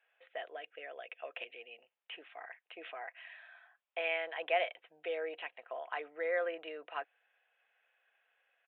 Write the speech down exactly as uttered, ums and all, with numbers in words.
that like they're like, okay, Jadine, too far, too far. And I get it. It's very technical. I rarely do podcasts